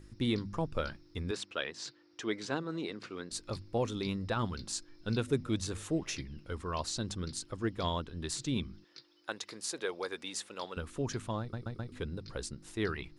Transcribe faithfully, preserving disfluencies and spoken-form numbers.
be improper, in this place, to examine the influence of bodily endowments and of the goods of fortune over our sentiments of regard and esteem, and to consider whether these phenomena fortify the present theory.